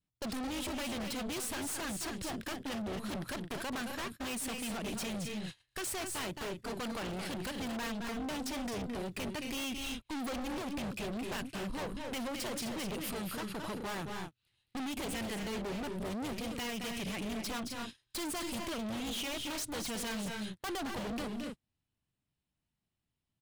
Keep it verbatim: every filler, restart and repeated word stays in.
Tổng thống Mỹ Joe Biden cho biết sẵn sàng chấp thuận các tuyên bố khẩn cấp từ các bang khác ngay sau khi họ đệ trình. Các xe tải từ cơ quan quản lý khẩn cấp liên bang cũng đang trên đường tới Kentucky cùng với những đội tìm kiếm và cứu hộ để hỗ trợ chính quyền địa phương khắc phục hậu quả. Nước Mỹ thời gian gần đây đối mặt với nhiều thiên tai gây thiệt hại nghiêm trọng. Chuyên gia khí tượng Mỹ Jeff Foster cho rằng tác động của biến đổi